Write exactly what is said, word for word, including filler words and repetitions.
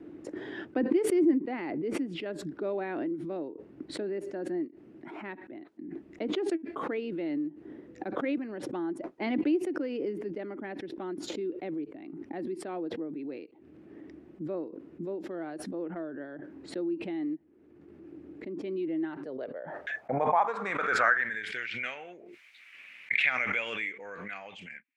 But this isn't that. This is just go out and vote. So this doesn't happen. It's just a craven, a craven response. And it basically is the Democrats' response to everything, as we saw with Roe v. Wade. Vote. Vote for us. Vote harder so we can continue to not deliver. And what bothers me about this argument is there's no accountability or acknowledgement